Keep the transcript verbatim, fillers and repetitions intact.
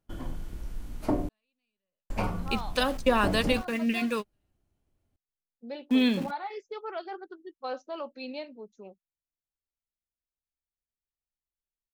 इतना ज़्यादा डिपेंडेंट हो। बिल्कुल, हुँ। तुम्हारा इसके ऊपर अगर मैं तुमसे पर्सनल ओपिनियन पूछूँ